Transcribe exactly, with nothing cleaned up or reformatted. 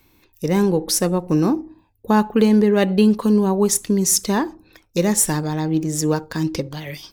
era ng'okusaba kuno kwakulemberwa Dinkoni wa Westminster era Ssaabalabirizi wa Canterbury.